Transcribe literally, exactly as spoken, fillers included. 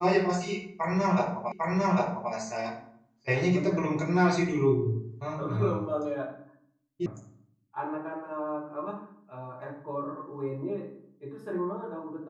Oh ya pasti pernah lah, pernah lah merasa kayaknya kita belum kenal sih dulu. Belum bang ya. Anak-anak apa uh, ekor U N Y itu sering banget aku